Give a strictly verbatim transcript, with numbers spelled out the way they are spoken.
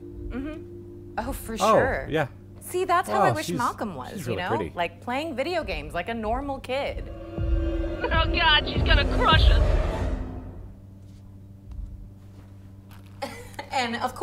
Mm-hmm. Oh, for oh, sure. Yeah. See, that's how oh, I wish Malcolm was, really you know? Pretty. Like playing video games like a normal kid. Oh God, she's gonna crush us. And of course.